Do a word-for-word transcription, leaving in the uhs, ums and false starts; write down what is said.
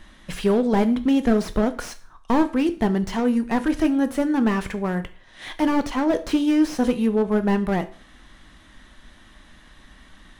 If you'll lend me those books, I'll read them and tell you everything that's in them afterward, and I'll tell it to you so that you will remember it.